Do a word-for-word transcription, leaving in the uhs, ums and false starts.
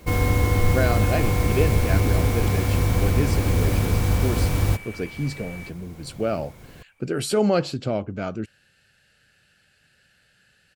Brown, and I can get in Gabriel Vidovic, what his situation is. Of course, looks like he's going to move as well. But there's so much to talk about. There's